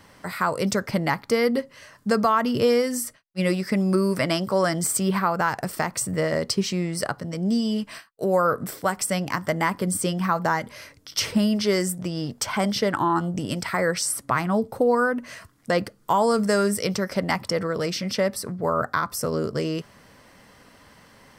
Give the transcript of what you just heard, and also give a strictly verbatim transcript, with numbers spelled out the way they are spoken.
how interconnected the body is. You know, you can move an ankle and see how that affects the tissues up in the knee, or flexing at the neck and seeing how that changes the tension on the entire spinal cord. Like, all of those interconnected relationships were absolutely